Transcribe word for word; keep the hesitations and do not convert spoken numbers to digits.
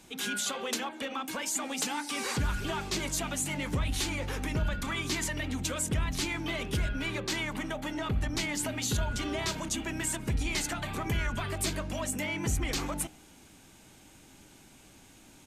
It keeps showing up in my place, always knocking. Knock, knock, bitch, I've been standing right here. Been over three years and then you just got here. Man, get me a beer and open up the mirrors. Let me show you now what you've been missing for years. Call it premiere, I can take a boy's name and smear or